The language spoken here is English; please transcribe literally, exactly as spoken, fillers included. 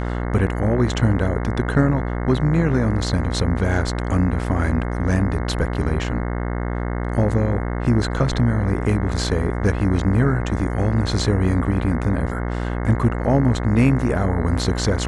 but it always turned out that the Colonel was merely on the scent of some vast, undefined, landed speculation, although he was customarily able to say that he was nearer to the all-necessary ingredient than ever, and could almost name the hour when success